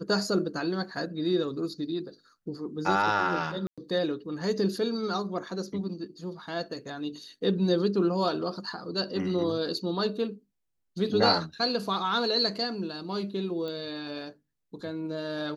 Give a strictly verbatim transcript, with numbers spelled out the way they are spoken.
بتحصل بتعلمك حاجات جديدة ودروس جديدة، وبالذات في الجزء الثاني اه والثالث. ونهاية الفيلم أكبر حدث ممكن تشوفه في حياتك يعني. ابن فيتو اللي هو اللي واخد حقه ده، م-م. ابنه اسمه مايكل. فيتو ده نعم. خلف وعمل عيلة كاملة، مايكل و... وكان